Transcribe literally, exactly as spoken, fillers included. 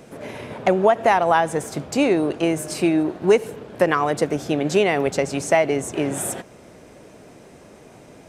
And what that allows us to do is to, with the knowledge of the human genome, which, as you said, is, is